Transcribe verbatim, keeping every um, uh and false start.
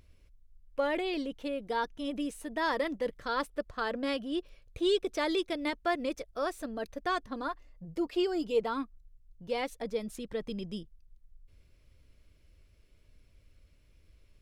पढ़े लिखे गाह्कें दी सधारण दरखास्त फार्मै गी ठीक चाल्ली कन्नै भरने च असमर्थता थमां दुखी होई गेदा आं। गैस अजैंसी प्रतिनिधि